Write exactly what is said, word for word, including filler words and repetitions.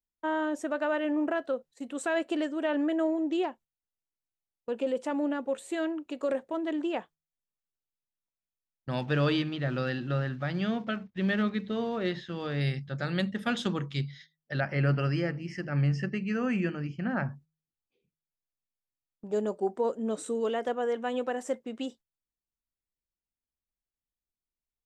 se va a acabar en un rato, si tú sabes que le dura al menos un día, porque le echamos una porción que corresponde al día. No, pero oye, mira, lo del, lo del baño, pa- primero que todo, eso es totalmente falso porque el, el otro día a ti se, también se te quedó y yo no dije nada. Yo no ocupo, no subo la tapa del baño para hacer pipí.